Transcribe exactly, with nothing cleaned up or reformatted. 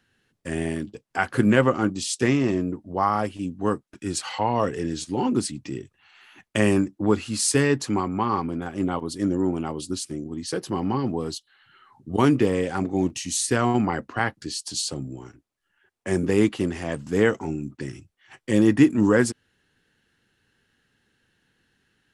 And I could never understand why he worked as hard and as long as he did. And what he said to my mom, and I, and I was in the room and I was listening, what he said to my mom was, one day I'm going to sell my practice to someone and they can have their own thing. And it didn't resonate.